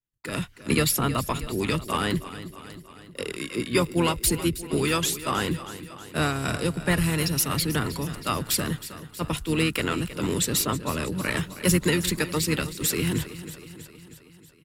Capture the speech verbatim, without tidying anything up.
niin jossain tapahtuu jotain. Joku lapsi tippuu jostain. Joku perheenisä saa sydänkohtauksen. Tapahtuu liikenneonnettomuus, jossa on paljon uhreja. Ja sitten ne yksiköt on sidottu siihen